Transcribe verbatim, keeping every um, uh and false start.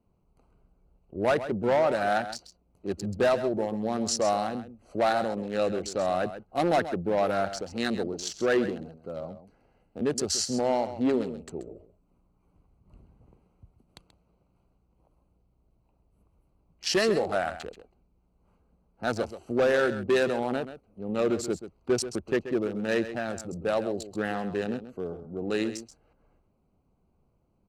Like the broad axe, it's beveled on one side, flat on the other side. Unlike the broad axe, the handle is straight in it, though, and it's a small healing tool. Shingle hatchet has a flared bit on it. You'll notice that this particular make has the bevels ground in it for release.